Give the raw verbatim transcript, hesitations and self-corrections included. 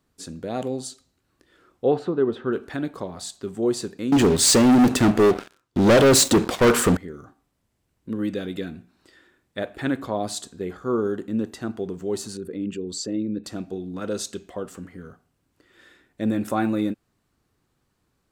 and battles. Also, there was heard at Pentecost the voice of angels saying in the temple, "Let us depart from here." Let me read that again. At Pentecost, they heard in the temple the voices of angels saying in the temple, "Let us depart from here." And then finally, in